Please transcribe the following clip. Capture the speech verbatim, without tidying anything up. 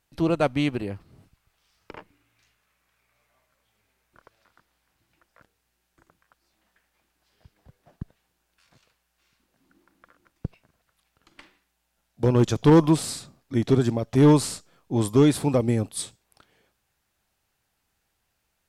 Leitura da Bíblia. Boa noite a todos. Leitura de Mateus, os dois fundamentos.